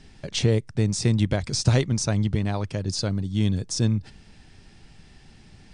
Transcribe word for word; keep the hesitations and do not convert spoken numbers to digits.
a check, then send you back a statement saying you've been allocated so many units. And